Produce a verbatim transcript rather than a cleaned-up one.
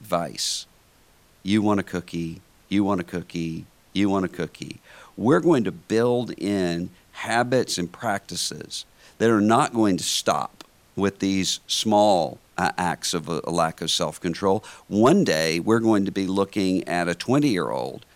vice. You want a cookie, you want a cookie, you want a cookie. We're going to build in habits and practices that are not going to stop with these small uh, acts of a, a lack of self-control. One day, we're going to be looking at a twenty-year-old